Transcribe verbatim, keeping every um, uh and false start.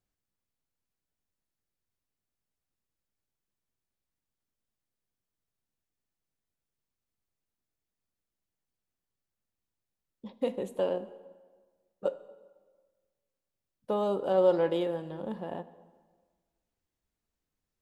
Estaba to- todo adolorido, ¿no? Ajá.